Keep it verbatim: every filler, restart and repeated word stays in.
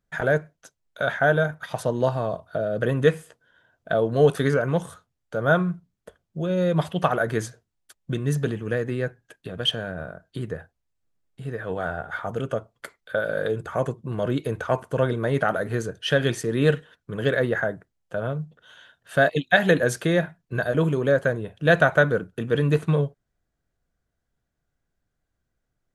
حالات حالة حصل لها برين ديث أو موت في جذع المخ، تمام، ومحطوطة على الأجهزة. بالنسبة للولاية ديت يا باشا، إيه ده؟ إيه ده؟ هو حضرتك آه، أنت حاطط مريض، أنت حاطط راجل ميت على الأجهزة، شاغل سرير من غير أي حاجة، تمام. فالأهل الأذكياء نقلوه لولاية تانية لا تعتبر البرين ديث موت.